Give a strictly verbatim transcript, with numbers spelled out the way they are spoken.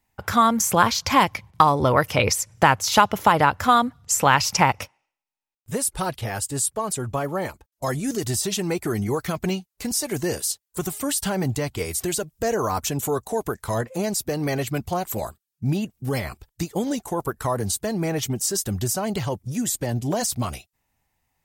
com slash tech, all lowercase. That's shopify.com slash tech. This podcast is sponsored by Ramp. Are you the decision maker in your company? Consider this. For the first time in decades, there's a better option for a corporate card and spend management platform. Meet Ramp, the only corporate card and spend management system designed to help you spend less money.